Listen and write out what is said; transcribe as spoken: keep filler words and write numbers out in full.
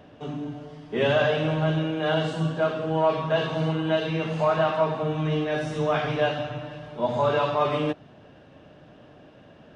يا أيها الناس اتقوا ربكم الذي خلقكم من نفس واحدة وخلق منها